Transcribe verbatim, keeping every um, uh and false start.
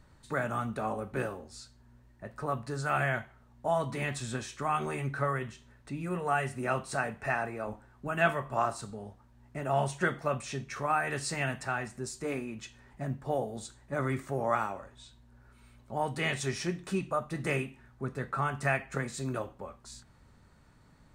spread on dollar bills. At Club Desire, all dancers are strongly encouraged to utilize the outside patio whenever possible, and all strip clubs should try to sanitize the stage and poles every four hours. All dancers should keep up to date with their contact tracing notebooks.